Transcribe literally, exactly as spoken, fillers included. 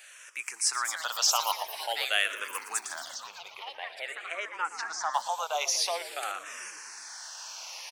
Be considering a bit of a summer ho- holiday in the middle of winter. We've been given the head, head nudge to the summer holiday so far.